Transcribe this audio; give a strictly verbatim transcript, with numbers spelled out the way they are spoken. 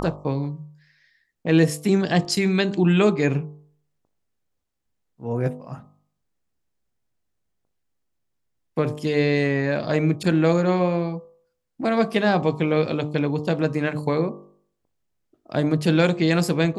po. El Steam Achievement Unlocker. Oh, qué fue. Porque hay muchos logros. Bueno, más que nada, porque lo- a los que les gusta platinar juegos, hay muchos logros que ya no se pueden